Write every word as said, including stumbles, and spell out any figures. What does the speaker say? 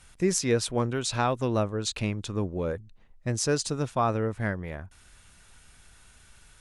Theseus wonders how the lovers came to the wood, and says to the father of Hermia,